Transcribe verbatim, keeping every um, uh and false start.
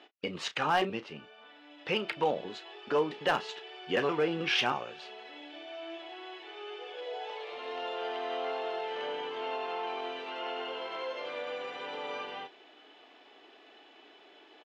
In sky emitting, pink balls, gold dust, yellow rain showers.